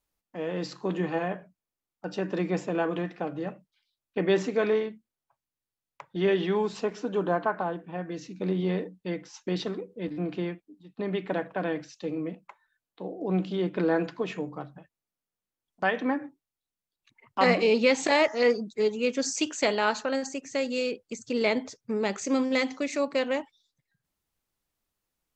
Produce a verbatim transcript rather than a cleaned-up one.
इसको जो है अच्छे तरीके से एलैबोरेट कर दिया कि बेसिकली ये यू सिक्स जो डाटा टाइप है, बेसिकली ये एक स्पेशल, इनके जितने भी करैक्टर है एक स्ट्रिंग में, तो उनकी एक लेंथ को शो करता है, राइट मैम? यस सर, ये जो सिक्स है, लास्ट वाला सिक्स है, ये इसकी लेंथ, मैक्सिमम लेंथ को शो कर रहा है।